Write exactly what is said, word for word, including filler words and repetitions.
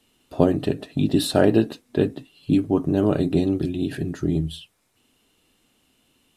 Disappointed, he decided that he would never again believe in dreams.